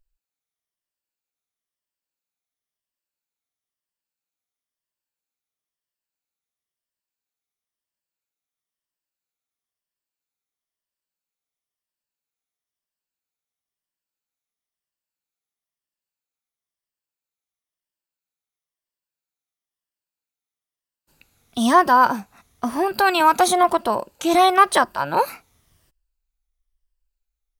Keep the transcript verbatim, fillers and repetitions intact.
やだ。本当に私のこと嫌いになっちゃったの？